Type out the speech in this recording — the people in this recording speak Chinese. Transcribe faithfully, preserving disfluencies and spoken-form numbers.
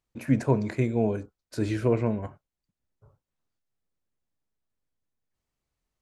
剧透，你可以跟我仔细说说吗？